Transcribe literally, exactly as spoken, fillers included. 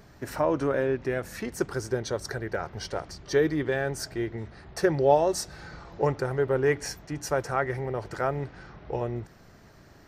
T V-Duell der Vizepräsidentschaftskandidaten statt. J D Vance gegen Tim Walz. Und da haben wir überlegt, die zwei Tage hängen wir noch dran. Und